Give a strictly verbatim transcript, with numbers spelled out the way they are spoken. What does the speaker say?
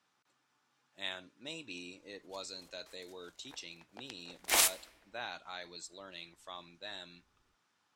And maybe it wasn't that they were teaching me, but that I was learning from them.